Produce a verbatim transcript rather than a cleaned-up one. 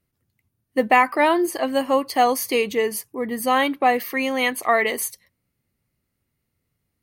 The backgrounds of the hotel stages were designed by freelance artists.